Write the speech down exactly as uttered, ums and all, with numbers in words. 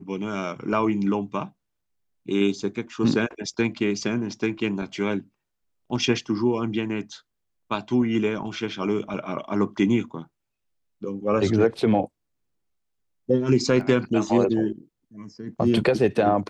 bonheur là où ils ne l'ont pas. Et c'est quelque chose, c'est un instinct qui est, c'est un instinct qui est naturel. On cherche toujours un bien-être. Partout où il est, on cherche à, le, à, à, à l'obtenir, quoi. Donc voilà. Exactement. Que... Bon, allez, ça a été un plaisir. De... Ça a été en tout cas, ça a été un